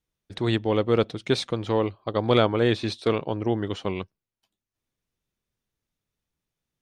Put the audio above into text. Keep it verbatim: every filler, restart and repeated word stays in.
juhi poole pööratud keskkonsool, aga mõlemal eesistujal on ruumi, kus olla.